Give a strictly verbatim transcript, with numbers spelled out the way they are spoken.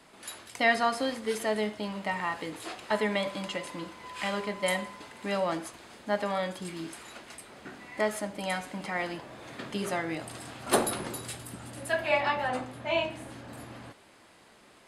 There's also this other thing that happens. Other men interest me. I look at them, real ones, not the one on T Vs. That's something else entirely. These are real. It's okay, I got it. Thanks.